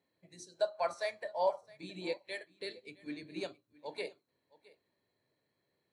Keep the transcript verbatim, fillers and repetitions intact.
This is the percent of B reacted till equilibrium. Okay.